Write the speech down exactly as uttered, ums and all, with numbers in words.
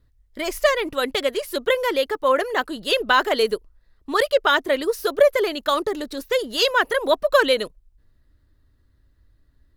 Restaurant వంటగది శుభ్రంగా లేకపోవడం నాకు ఏం బాగాలేదు. మురికి పాత్రలు, శుభ్రత లేని కౌంటర్లు చూస్తే ఏమాత్రం ఒప్పుకోలేను.